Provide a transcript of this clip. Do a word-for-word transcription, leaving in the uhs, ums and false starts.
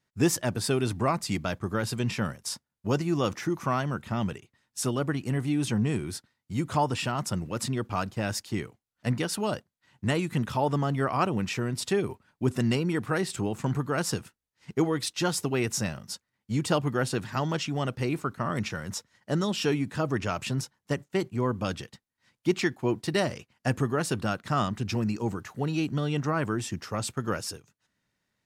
This episode is brought to you by Progressive Insurance. Whether you love true crime or comedy, celebrity interviews or news, you call the shots on what's in your podcast queue. And guess what? Now you can call them on your auto insurance too with the Name Your Price tool from Progressive. It works just the way it sounds. You tell Progressive how much you want to pay for car insurance, and they'll show you coverage options that fit your budget. Get your quote today at progressive dot com to join the over twenty-eight million drivers who trust Progressive.